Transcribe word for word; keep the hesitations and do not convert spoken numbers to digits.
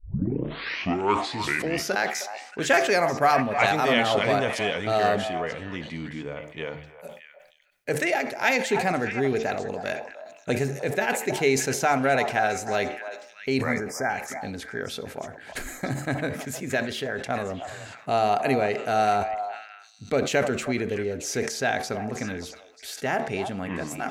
She's full sex, which actually I don't have a problem with that. I think, I don't actually, know, I think but, that's it. I think um, you're actually right. I think they do do that. Yeah. If they, I, I actually kind of agree with that a little bit. Like, if that's the case, Hassan Reddick has like eight hundred sacks in his career so far, because he's had to share a ton of them. Uh, anyway, uh, but Schefter tweeted that he had six sacks, and I'm looking at his stat page. I'm like, that's not